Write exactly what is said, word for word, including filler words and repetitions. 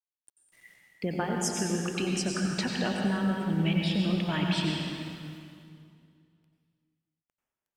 Der Balzflug dient zur Kontaktaufnahme von Männchen und Weibchen.